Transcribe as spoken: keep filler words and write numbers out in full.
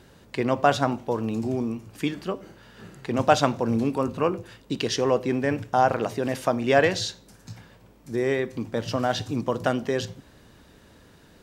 que no pasan por ningún filtro, que no pasan por ningún control y que solo atienden a relaciones familiares de personas importantes.